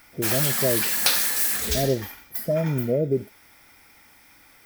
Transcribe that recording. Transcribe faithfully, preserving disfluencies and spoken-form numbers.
It was almost like out of some morbid